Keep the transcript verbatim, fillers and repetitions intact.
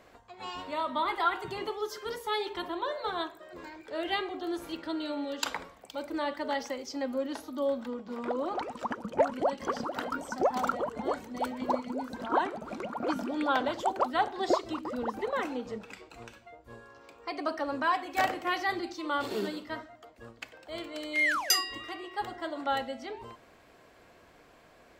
Evet. Ya Bade artık evde bulaşıkları sen yıka, tamam mı? Tamam. Öğren burada nasıl yıkanıyormuş. Bakın arkadaşlar, içine böyle su doldurduk. Burada da kaşıklarımız, çatallarımız, meyvelerimiz var. Biz bunlarla çok güzel bulaşık yıkıyoruz değil mi anneciğim? Hadi bakalım Bade, gel deterjan dökeyim abi, buna yıka. Evet, döktük. Hadi yıka bakalım Badeciğim.